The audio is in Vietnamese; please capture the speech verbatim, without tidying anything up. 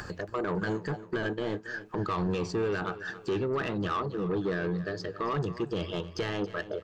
người ta bắt đầu nâng cấp lên đó em. Không còn ngày xưa là chỉ có quán ăn nhỏ, nhưng mà bây giờ người ta sẽ có những cái nhà hàng chay và đẹp